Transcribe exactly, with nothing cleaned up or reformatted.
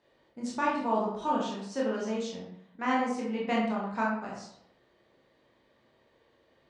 In spite of all the polish of civilization, man is simply bent on conquest.